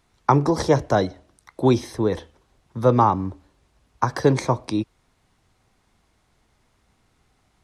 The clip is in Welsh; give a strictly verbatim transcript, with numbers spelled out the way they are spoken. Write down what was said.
Amgylchiadau, gweithwyr, fy mam, ac yn llogi.